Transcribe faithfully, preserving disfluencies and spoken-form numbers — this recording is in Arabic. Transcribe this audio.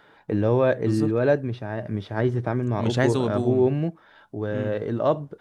اللي هو بالظبط. الولد مش عا... مش عايز يتعامل مع مش عايز ابوه هو ابوه ابوه وامه، امم. والاب